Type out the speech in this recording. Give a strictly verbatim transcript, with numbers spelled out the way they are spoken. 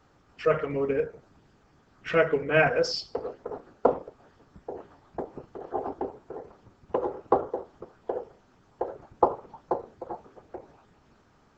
trachomatis.